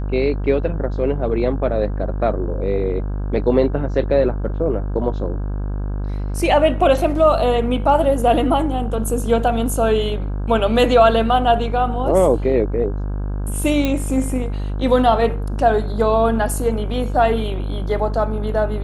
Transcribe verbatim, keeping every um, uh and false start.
¿qué, qué otras razones habrían para descartarlo? Eh, ¿me comentas acerca de las personas? ¿Cómo son? Sí, a ver, por ejemplo, eh, mi padre es de Alemania, entonces yo también soy, bueno, medio alemana, Ah, digamos. ok, ok. Sí, sí, sí. Y bueno, a ver, claro, yo nací en Ibiza y, y llevo toda mi vida viviendo